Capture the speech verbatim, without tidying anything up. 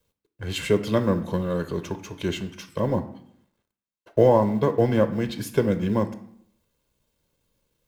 Hiçbir şey hatırlamıyorum bu konuyla alakalı. Çok çok yaşım küçüktü ama o anda onu yapmayı hiç istemediğimi hat-